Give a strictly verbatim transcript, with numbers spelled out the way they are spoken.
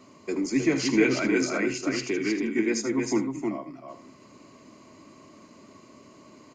werden sicher schnell eine seichte Stelle im Gewässer gefunden haben.